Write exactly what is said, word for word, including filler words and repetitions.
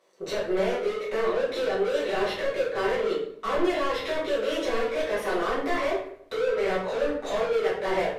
जब मैं देखता हूँ कि अमीर राष्ट्रों के कारण ही अन्य राष्ट्रों के बीच आर्थिक असमानता है तो मेरा खून खौलने लगता है।